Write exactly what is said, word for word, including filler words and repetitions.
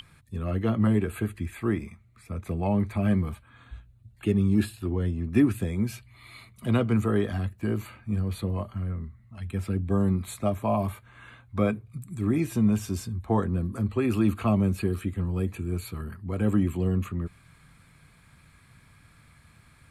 You know, I got married at fifty-three, so that's a long time of getting used to the way you do things. And I've been very active, you know, so I, I guess I burn stuff off. But the reason this is important, and, and please leave comments here if you can relate to this or whatever you've learned from your